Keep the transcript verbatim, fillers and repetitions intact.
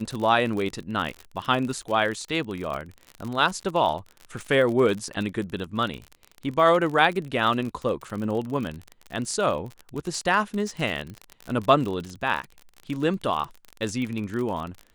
to lie in wait at night, behind the squire's stable-yard, and last of all, for fair woods and a good bit of money, he borrowed a ragged gown and cloak from an old woman, and so, with a staff in his hand and a bundle at his back, he limped off, as evening drew on,